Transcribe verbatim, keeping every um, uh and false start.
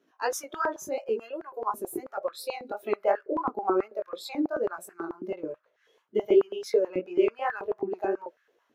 al situarse en el uno coma sesenta por ciento frente al uno coma veinte por ciento de la semana anterior. Desde el inicio de la epidemia, la República Democrática